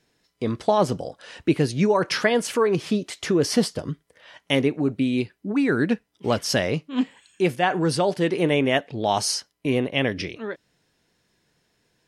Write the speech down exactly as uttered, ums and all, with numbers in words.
implausible, because you are transferring heat to a system, and it would be weird, let's say, if that resulted in a net loss in energy. Right.